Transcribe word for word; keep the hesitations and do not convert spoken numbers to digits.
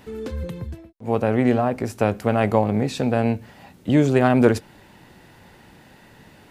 What I really like is that when I go on a mission, then usually I'm the